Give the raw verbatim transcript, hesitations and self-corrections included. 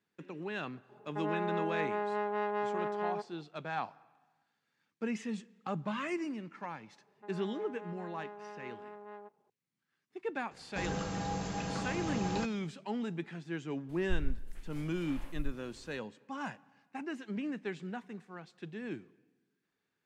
at the whim of the wind and the waves. It sort of tosses about. But he says, abiding in Christ is a little bit more like sailing. Think about sailing. Sailing moves only because there's a wind to move into those sails. But that doesn't mean that there's nothing for us to do.